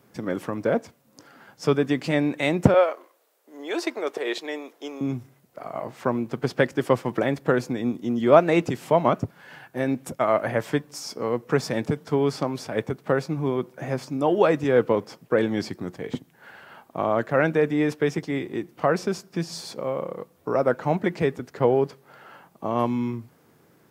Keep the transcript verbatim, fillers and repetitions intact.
X M L from that, so that you can enter music notation in, in uh, from the perspective of a blind person in, in your native format, and uh, have it uh, presented to some sighted person who has no idea about Braille music notation. Uh, current idea is basically it parses this uh, rather complicated code um,